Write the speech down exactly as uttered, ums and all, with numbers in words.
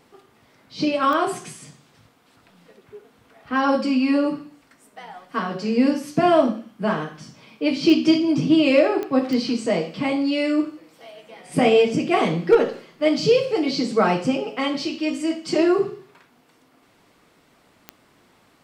She asks, how do you spell? How do you spell that? If she didn't hear, what does she say? Can you say it again? Say it again. Good. Then she finishes writing and she gives it to